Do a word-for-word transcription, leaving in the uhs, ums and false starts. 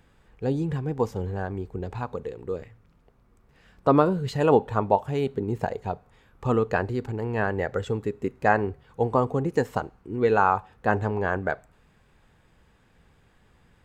แล้วยิ่งทำให้บทสนทนามีคุณภาพกว่าเดิมด้วยต่อมาก็คือใช้ระบบ Time Block ให้เป็นนิสัยครับพอรู้การที่พนักงานเนี่ยประชุมติดๆกันองค์กรควรที่จะสรรเวลาการทำงานแบบ